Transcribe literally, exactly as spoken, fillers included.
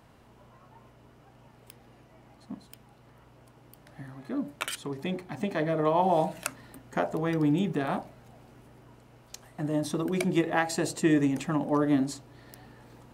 So, there we go. So we think I think I got it all cut the way we need that. And then so that we can get access to the internal organs,